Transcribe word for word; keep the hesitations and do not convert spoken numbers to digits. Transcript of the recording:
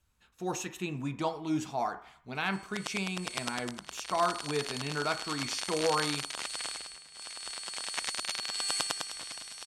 four sixteen, we don't lose heart. When I'm preaching and I start with an introductory story,